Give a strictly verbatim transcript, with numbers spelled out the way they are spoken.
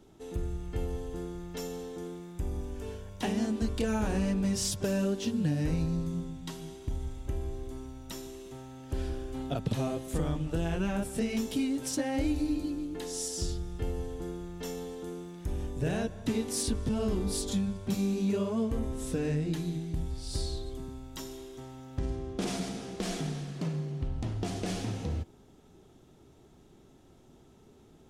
And the guy misspelled your name. Apart from that, I think it's ace. That bit's supposed to be your face.